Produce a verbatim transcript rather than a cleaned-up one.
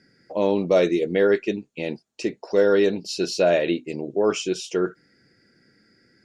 owned by the American Antiquarian Society in Worcester,